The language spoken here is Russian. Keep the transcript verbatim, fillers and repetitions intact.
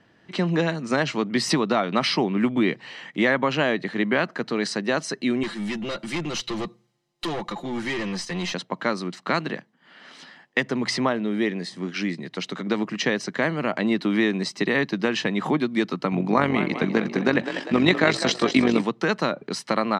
знаешь, вот без всего, да, на шоу, ну любые. Я обожаю этих ребят, которые садятся, и у них видно, видно, что вот то, какую уверенность они сейчас показывают в кадре, это максимальная уверенность в их жизни. То, что когда выключается камера, они эту уверенность теряют, и дальше они ходят где-то там углами и так далее, и так далее. Но мне кажется, что именно вот эта сторона